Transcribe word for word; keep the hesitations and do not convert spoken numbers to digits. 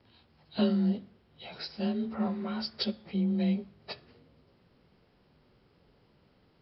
An example must be made.